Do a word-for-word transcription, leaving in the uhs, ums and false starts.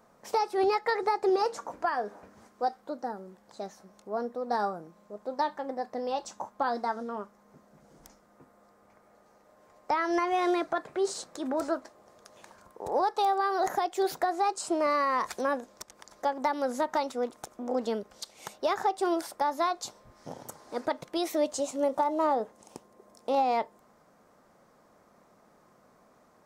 Кстати, у меня когда-то мячик упал. Вот туда он. Сейчас. Вон туда он. Вот туда когда-то мячик упал давно. Там, наверное, подписчики будут... Вот я вам хочу сказать, на, на, когда мы заканчивать будем. Я хочу вам сказать, подписывайтесь на канал. Э,